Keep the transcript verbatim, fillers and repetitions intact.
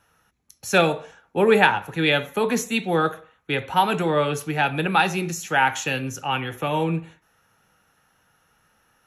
So what do we have? Okay, we have focus deep work, we have Pomodoros, we have minimizing distractions on your phone,